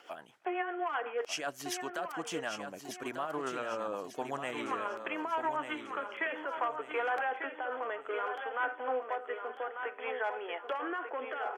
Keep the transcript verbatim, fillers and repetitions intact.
ani. Pe ianuarie. Și ați discutat cu cine anume? Cu primarul comunei? Primarul a zis că ce să facă, el avea atâta nume, că l-am sunat, nu, poate sunt toate grija mie. Doamna contabil